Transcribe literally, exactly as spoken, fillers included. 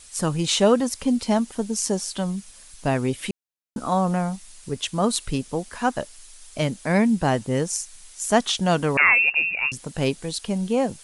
So he showed his contempt for the system by refusing honor, which most people covet, and earned by this such notoriety as the papers can give.